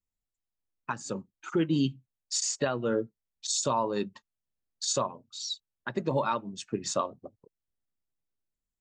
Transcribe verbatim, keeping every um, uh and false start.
has some pretty stellar, solid songs. I think the whole album is pretty solid.